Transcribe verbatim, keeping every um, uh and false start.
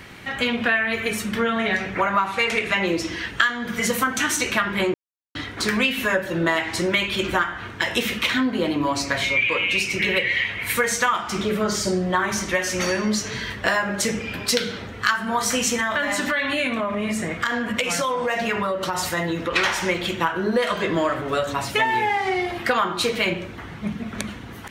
In Bury, it's brilliant. One of our favourite venues, and there's a fantastic campaign to refurb the Met, to make it that, uh, if it can be any more special, but just to give it, for a start, to give us some nicer dressing rooms, um, to, to have more seating out and there. And to bring you more music. And it's already a world-class venue, but let's make it that little bit more of a world-class venue. Yay! Come on, chip in.